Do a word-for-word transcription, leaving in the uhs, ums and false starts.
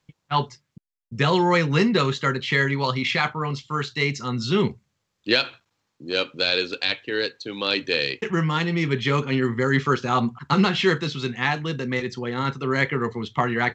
helped Delroy Lindo start a charity while he chaperones first dates on Zoom. Yep. Yep, that is accurate to my day. It reminded me of a joke on your very first album. I'm not sure if this was an ad lib that made its way onto the record or if it was part of your act.